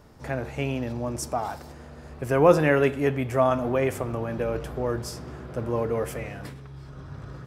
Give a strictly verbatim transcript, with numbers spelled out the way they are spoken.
kind of hanging in one spot. If there was an air leak, it'd be drawn away from the window towards the blower door fan.